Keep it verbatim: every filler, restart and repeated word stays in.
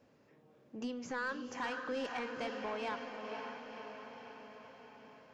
dim sum, chai kuih, and tempoyak.